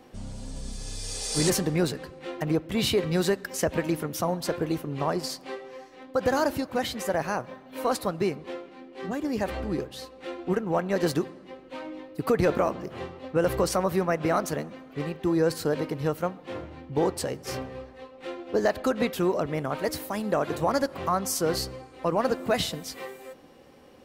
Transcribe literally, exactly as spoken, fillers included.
We listen to music and we appreciate music separately from sound, separately from noise. But there are a few questions that I have. First one being, why do we have two ears? Wouldn't one ear just do? You could hear probably. Well, of course, some of you might be answering, we need two ears so that we can hear from both sides. Well, that could be true or may not. Let's find out. It's one of the answers or one of the questions